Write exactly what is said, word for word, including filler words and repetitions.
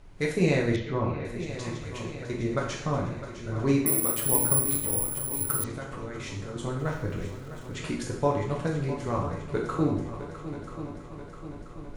If the air is dry, the temperature may be much higher and we be much more comfortable because evaporation goes on rapidly, which keeps the body not only dry but cool.